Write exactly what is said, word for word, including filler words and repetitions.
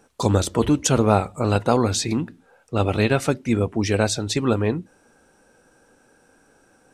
Com es pot observar en la taula cinc, la barrera efectiva pujarà sensiblement